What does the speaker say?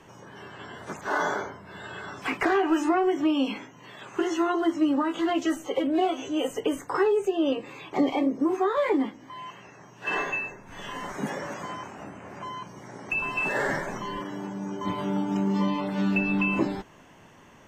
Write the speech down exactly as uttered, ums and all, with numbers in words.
My God, what's wrong with me? What is wrong with me? Why can't I just admit he is, is crazy and, and move on?